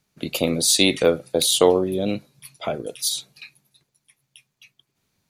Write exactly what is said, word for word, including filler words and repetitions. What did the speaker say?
It became a seat of Isaurian pirates.